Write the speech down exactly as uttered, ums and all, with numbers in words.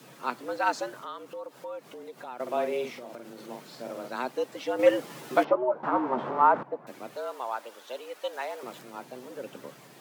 ات مز آسن عام طور پر تہندِ کارباری شعبن مز مختصر وضاحت شامل بشمول اہم مصنوعات خدمت مواد بصری تہٕ نین مصنوعاتن ہُنٛد رتبہٕ